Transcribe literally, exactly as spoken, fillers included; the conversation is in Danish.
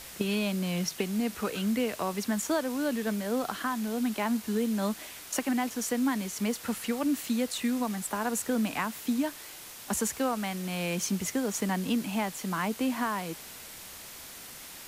Det er en øh, spændende pointe, og hvis man sidder derude og lytter med og har noget, man gerne vil byde ind med, så kan man altid sende mig en sms på fjorten fireogtyve, hvor man starter besked med R fire, og så skriver man øh, sin besked og sender den ind her til mig. Det har et